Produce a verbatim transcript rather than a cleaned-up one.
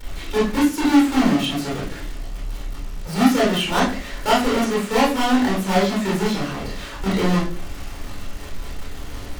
Und bis zu den Frühmenschen zurück. Süßer Geschmack war für unsere Vorfahren ein Zeichen für Sicherheit und in